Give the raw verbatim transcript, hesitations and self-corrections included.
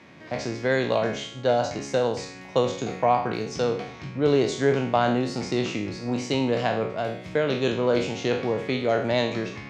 It's very large dust, it settles close to the property, and so really it's driven by nuisance issues. We seem to have a, a fairly good relationship with our feed yard managers.